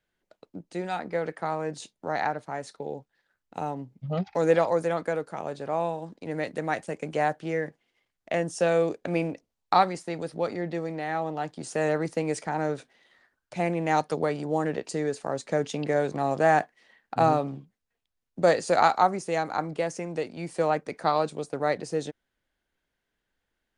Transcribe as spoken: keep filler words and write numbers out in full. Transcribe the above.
do not go to college right out of high school, um, Mhm. or they don't or they don't go to college at all. You know, may they might take a gap year. And so, I mean, obviously, with what you're doing now, and like you said, everything is kind of panning out the way you wanted it to as far as coaching goes and all of that. Mhm. Um, but so, o obviously, I'm I'm guessing that you feel like the college was the right decision